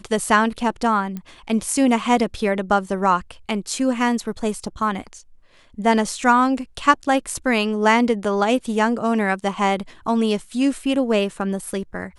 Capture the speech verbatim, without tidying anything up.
The sound kept on, and soon a head appeared above the rock, and two hands were placed upon it. Then a strong, cat-like spring landed the lithe young owner of the head only a few feet away from the sleeper.